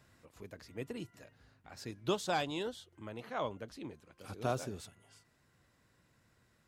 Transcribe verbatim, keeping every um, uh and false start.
fue taximetrista. Hace dos años manejaba un taxímetro. Hasta hace, hasta dos, hace años. dos años.